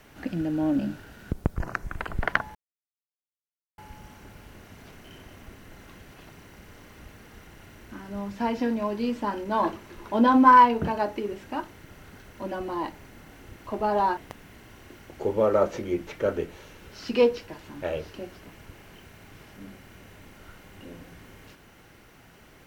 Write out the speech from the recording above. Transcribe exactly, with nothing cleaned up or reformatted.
in the morning.あの最初におじいさんのお名前伺っていいですか？お名前。小原。小原重親です。重親さん。はい。